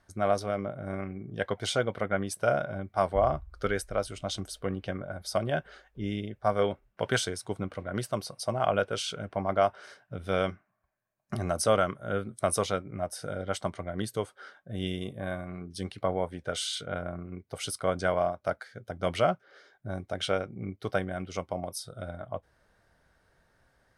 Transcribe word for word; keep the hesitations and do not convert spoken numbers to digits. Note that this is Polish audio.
znalazłem jako pierwszego programistę Pawła, który jest teraz już naszym wspólnikiem w Sonie i Paweł po pierwsze jest głównym programistą Sona, ale też pomaga w nadzorem, w nadzorze nad resztą programistów i dzięki Pawłowi też to wszystko działa tak, tak dobrze. Także tutaj miałem dużą pomoc od